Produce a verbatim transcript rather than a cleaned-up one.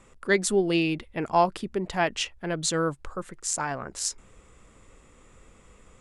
Griggs will lead, and all keep in touch and observe perfect silence.